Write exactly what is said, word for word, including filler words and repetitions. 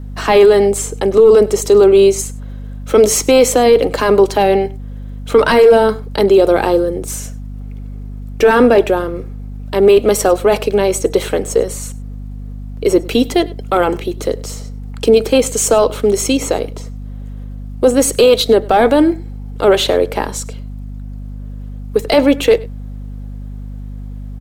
Highlands and lowland distilleries, from the Speyside and Campbelltown, from Islay and the other islands. Dram by dram, I made myself recognise the differences. Is it peated or unpeated? Can you taste the salt from the seaside? Was this aged in a bourbon or a sherry cask? With every trip,